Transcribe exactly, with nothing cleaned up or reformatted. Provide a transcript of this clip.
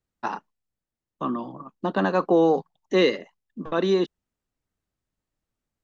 あ、あの、なかなかこう、ええ、バリエーション